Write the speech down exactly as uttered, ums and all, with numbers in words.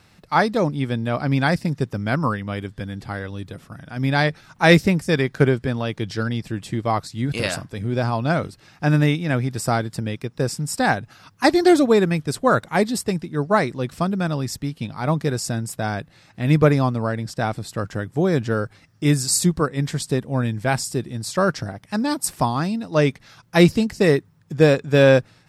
I don't even know. I mean, I think that the memory might have been entirely different. I mean, I, I think that it could have been like a journey through Tuvok's youth yeah. or something. Who the hell knows? And then they, you know, he decided to make it this instead. I think there's a way to make this work. I just think that you're right. Like, fundamentally speaking, I don't get a sense that anybody on the writing staff of Star Trek Voyager is super interested or invested in Star Trek. And that's fine. Like, I think that the, the,